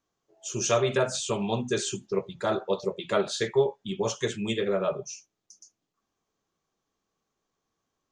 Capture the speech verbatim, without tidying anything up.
Sus hábitats son montes subtropical o tropical seco y bosques muy degradados.